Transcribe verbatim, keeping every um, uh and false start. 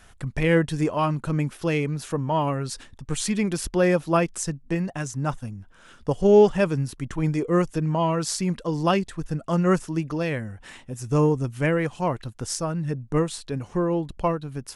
Compared to the oncoming flames from Mars, the preceding display of lights had been as nothing. The whole heavens between the Earth and Mars seemed alight with an unearthly glare, as though the very heart of the sun had burst and hurled part of its